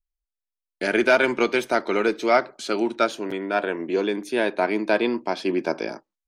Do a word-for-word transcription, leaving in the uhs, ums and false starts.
Herritarren protesta koloretsuak, segurtasun indarren biolentzia eta agintarien pasibitatea.